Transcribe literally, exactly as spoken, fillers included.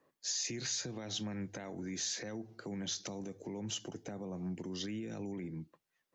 Circe va esmentar a Odisseu que un estol de coloms portava l'ambrosia a l'Olimp.